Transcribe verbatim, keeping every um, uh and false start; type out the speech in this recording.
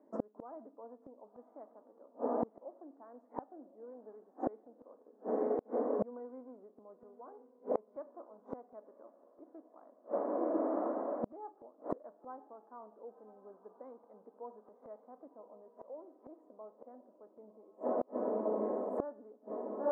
require depositing of the share capital, which oftentimes happens during the registration process. You may revisit Module one, a chapter on share capital, if required. Therefore, to apply for account opening with the bank and deposit a share capital on its own takes about ten to fourteen days. Thirdly,